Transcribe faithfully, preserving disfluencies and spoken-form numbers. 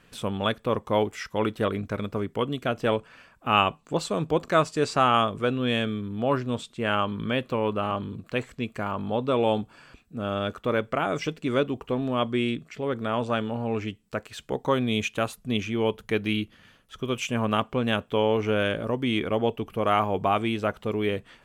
Som lektor, coach, školiteľ, internetový podnikateľ a vo svojom podcaste sa venujem možnostiam, metódam, technikám, modelom, ktoré práve všetky vedú k tomu, aby človek naozaj mohol žiť taký spokojný, šťastný život, kedy skutočne ho naplňa to, že robí robotu, ktorá ho baví, za ktorú je